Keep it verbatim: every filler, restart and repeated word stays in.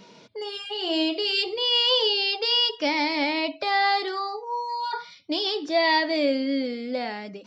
ನೀಡಿ ನೀಡಿ ಕೆಟ್ಟರೂ ನಿಜವಿಲ್ಲದೆ